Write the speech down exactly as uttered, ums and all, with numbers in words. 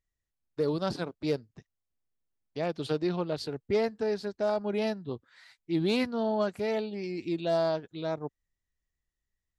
de una serpiente. Ya, entonces dijo, la serpiente se estaba muriendo y vino aquel y, y la, la